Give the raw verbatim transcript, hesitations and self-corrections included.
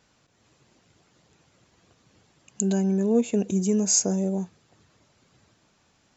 даня милохин и дина саева